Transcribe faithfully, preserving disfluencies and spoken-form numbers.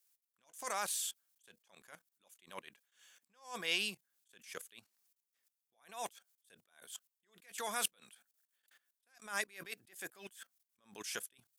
"Not for us," said Tonker. Lofty nodded. "Nor me," said Shufty. "Why not?" said Blouse. "You would get your husband." "That might be a bit difficult," mumbled Shufty.